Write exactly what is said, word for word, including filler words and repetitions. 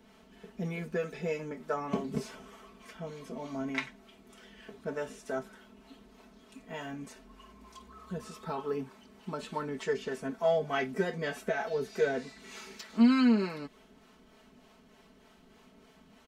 and you've been paying McDonald's tons of money for this stuff, and this is probably much more nutritious, and oh my goodness, that was good. Mmm.